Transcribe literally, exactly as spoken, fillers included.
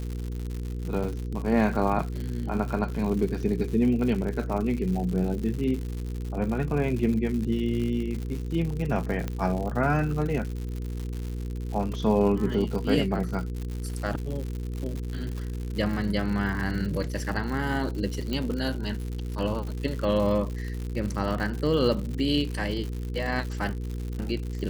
Terus makanya kalau Mhm. anak-anak yang lebih ke sini ke sini mungkin ya mereka taunya game mobile aja sih. Paling-paling kalau yang game-game di P C mungkin apa ya? Valorant kali ya? Konsol Nah, gitu tuh iya kayak mereka. sekarang mhm, zaman-zaman bocah sekarang mah lebihnya bener main Valorant. Mungkin kalau game Valorant tuh lebih kayak fun gitu